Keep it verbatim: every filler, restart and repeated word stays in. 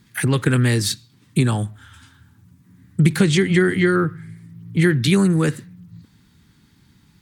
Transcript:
I look at them as, you know, because you're you're you're you're dealing with